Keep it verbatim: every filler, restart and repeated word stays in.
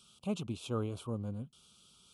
Can't you be serious for a minute?